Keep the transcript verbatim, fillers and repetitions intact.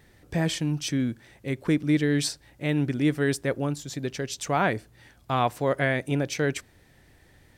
passion to equip leaders and believers that want to see the church thrive uh, for uh, in a church.